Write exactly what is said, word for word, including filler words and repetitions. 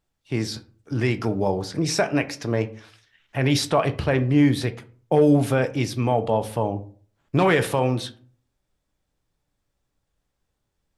his legal woes. And he sat next to me and he started playing music over his mobile phone. No earphones.